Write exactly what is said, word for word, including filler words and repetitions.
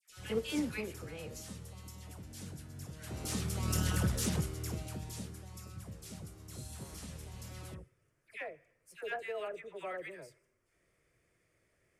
And these are great for names. Okay, so that day a lot of people got ideas.